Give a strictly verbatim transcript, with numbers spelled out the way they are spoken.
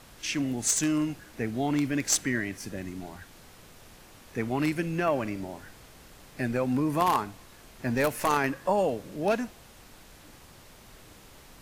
will soon, they won't even experience it anymore. They won't even know anymore. And they'll move on. And they'll find, oh, what